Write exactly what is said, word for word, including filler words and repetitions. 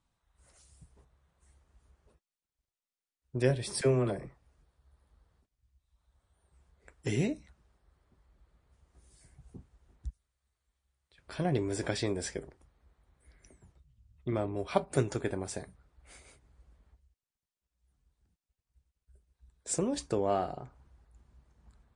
である必要もない。え？かなり難しいんですけど。今もうはっぷん解けてません。その人は、